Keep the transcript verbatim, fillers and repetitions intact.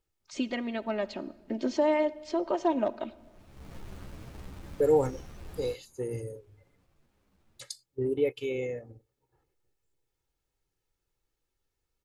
sí terminó con la chama. Entonces, son cosas locas. Pero bueno, este, yo diría que